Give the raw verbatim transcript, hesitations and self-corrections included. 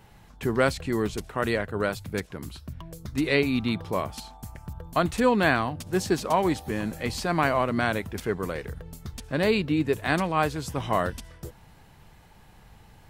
to rescuers of cardiac arrest victims, the A E D Plus. Until now, this has always been a semi-automatic defibrillator, an A E D that analyzes the heart